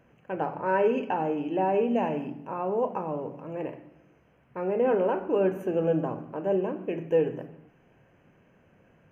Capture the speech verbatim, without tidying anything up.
കണ്ടോ, ആയി ആയി, ലായി ലായി, ആവോ ആവോ, അങ്ങനെ അങ്ങനെയുള്ള വേർഡ്സുകൾ ഉണ്ടാവും. അതെല്ലാം എടുത്തെഴുതാം.